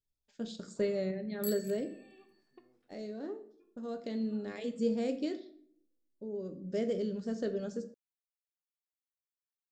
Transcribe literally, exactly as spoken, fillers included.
فالشخصية يعني عاملة ازاي. ايوه. هو كان عايز يهاجر، وبادئ المسلسل بأنه